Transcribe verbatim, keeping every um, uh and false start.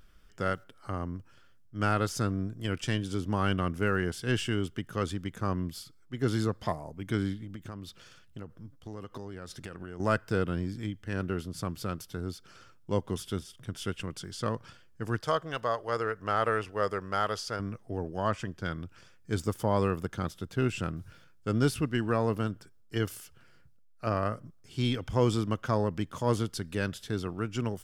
that um, Madison, you know, changes his mind on various issues because he becomes, because he's a pol, because he, he becomes, you know, political. He has to get reelected, and he, he panders in some sense to his local st- constituency. So if we're talking about whether it matters whether Madison or Washington is the father of the Constitution, then this would be relevant if uh, he opposes McCulloch because it's against his original